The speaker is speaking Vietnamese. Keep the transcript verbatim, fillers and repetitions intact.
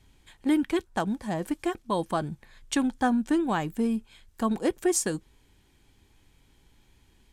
liên kết tổng thể với các bộ phận, trung tâm với ngoại vi, công ích với sự